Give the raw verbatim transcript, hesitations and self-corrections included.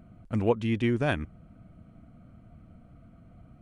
And what do you do then?